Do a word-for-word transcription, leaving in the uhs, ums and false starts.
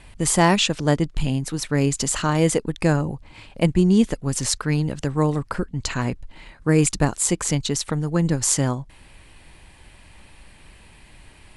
The sash of leaded panes was raised as high as it would go, and beneath it was a screen of the roller curtain type, raised about six inches from the window sill.